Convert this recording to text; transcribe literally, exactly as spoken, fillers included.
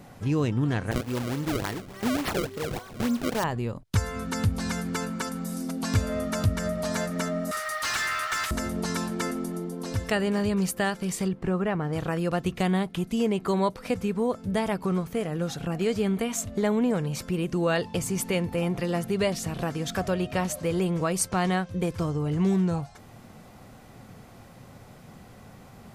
Vio en una radio mundial. En tu radio. Cadena de Amistad es el programa de Radio Vaticana que tiene como objetivo dar a conocer a los radioyentes la unión espiritual existente entre las diversas radios católicas de lengua hispana de todo el mundo.